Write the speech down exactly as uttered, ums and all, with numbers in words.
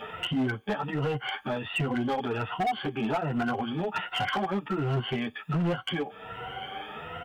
qui euh, perdurait euh, sur le nord de la France, et bien là, malheureusement, ça change un peu, hein, c'est l'ouverture